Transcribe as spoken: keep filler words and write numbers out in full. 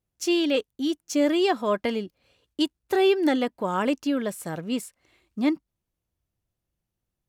കൊച്ചിയിലെ ഈ ചെറിയ ഹോട്ടലിൽ ഇത്രയും നല്ല ക്വാളിറ്റിയുള്ള സർവീസ് ഞാൻ